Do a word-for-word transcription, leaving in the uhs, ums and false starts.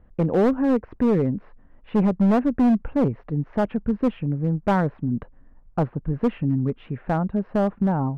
In all her experience, she had never been placed in such a position of embarrassment as the position in which she found herself now.